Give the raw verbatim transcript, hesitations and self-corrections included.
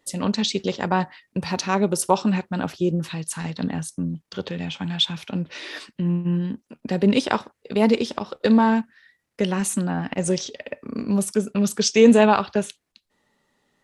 bisschen unterschiedlich, aber ein paar Tage bis Wochen hat man auf jeden Fall Zeit im ersten Drittel der Schwangerschaft. Und mh, da bin ich auch, werde ich auch immer gelassener. Also ich muss, muss gestehen selber auch, dass